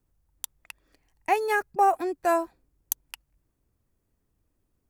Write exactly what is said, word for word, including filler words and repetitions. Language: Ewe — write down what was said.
Enya kpɔ ŋutɔ.